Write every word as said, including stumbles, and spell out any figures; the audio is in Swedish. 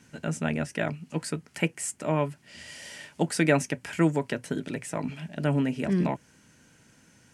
En sån här ganska, också text av, också ganska provokativ liksom. Där hon är helt mm. naken.